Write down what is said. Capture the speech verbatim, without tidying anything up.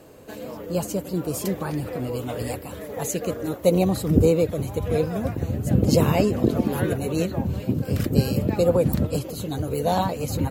Y hacía treinta y cinco años que Mebir no venía acá. Así que no, teníamos un debe con este pueblo. Ya hay otro plan de Mebir. Este, pero bueno, esto es una novedad, es una